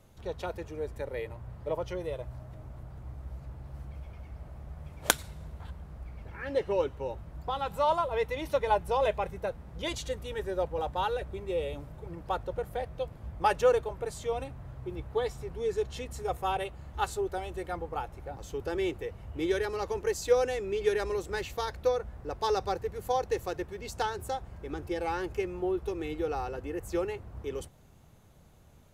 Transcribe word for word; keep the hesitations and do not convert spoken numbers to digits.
Schiacciate giù nel terreno, ve lo faccio vedere. Grande colpo. Palla Zola, l'avete visto che la Zola è partita dieci centimetri dopo la palla, quindi è un, un impatto perfetto, maggiore compressione. Quindi questi due esercizi da fare assolutamente in campo pratica. Assolutamente, miglioriamo la compressione, miglioriamo lo smash factor, la palla parte più forte, fate più distanza e manterrà anche molto meglio la, la direzione e lo spazio.